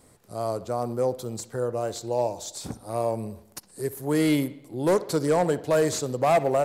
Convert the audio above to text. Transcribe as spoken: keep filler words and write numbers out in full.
uh, John Milton's Paradise Lost. Um, if we look to the only place in the Bible